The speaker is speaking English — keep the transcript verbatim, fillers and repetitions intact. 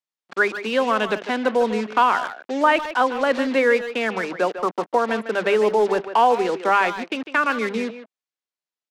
Great deal on a dependable new car. Like a legendary Camry built for performance and available with all-wheel drive, you can count on your new